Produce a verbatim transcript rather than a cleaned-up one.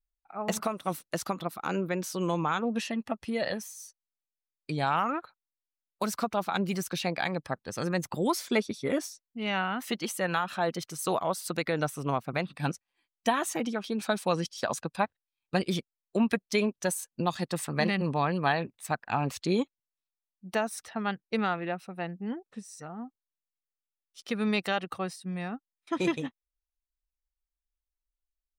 Auch. Es kommt drauf, es kommt drauf an, wenn es so ein normalo Geschenkpapier ist, ja. Und es kommt drauf an, wie das Geschenk eingepackt ist. Also wenn es großflächig ist, ja. finde ich sehr nachhaltig, das so auszuwickeln, dass du es nochmal verwenden kannst. Das hätte ich auf jeden Fall vorsichtig ausgepackt, weil ich unbedingt das noch hätte verwenden mhm. wollen, weil fuck AfD. Das kann man immer wieder verwenden. So. Ich gebe mir gerade größte Mühe.